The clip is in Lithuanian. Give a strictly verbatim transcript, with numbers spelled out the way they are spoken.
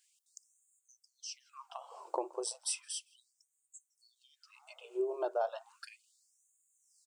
šimto kompozicijos vykdytojai ir jų medalininkai